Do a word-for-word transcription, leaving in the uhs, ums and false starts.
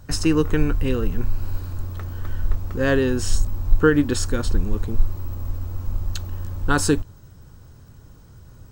nasty looking alien. That is pretty disgusting looking. Not so